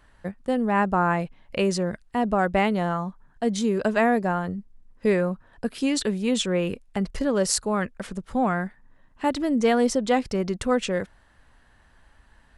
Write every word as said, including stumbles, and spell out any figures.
than Rabbi Azer Abarbanel, a Jew of Aragon, who, accused of usury and pitiless scorn for the poor, had been daily subjected to torture.